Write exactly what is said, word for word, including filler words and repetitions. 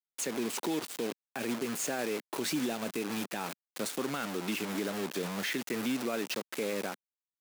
secolo scorso a ripensare così la maternità, trasformando, dice Michela Murgia, in una scelta individuale ciò che era